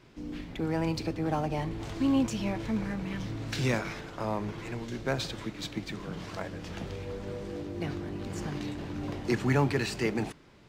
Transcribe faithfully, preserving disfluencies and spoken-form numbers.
Do we really need to go through it all again? We need to hear it from her, ma'am. Yeah, um, and it would be best if we could speak to her in private. No, it's not. If we don't get a statement